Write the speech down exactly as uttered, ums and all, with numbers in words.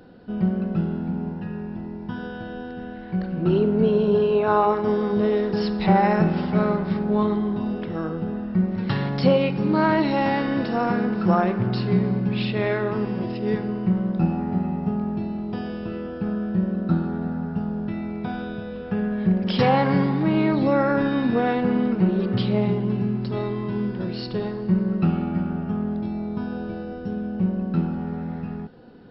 Meet me on this path of wonder. Take my hand, I'd like to share with you. Can we learn when we can't understand?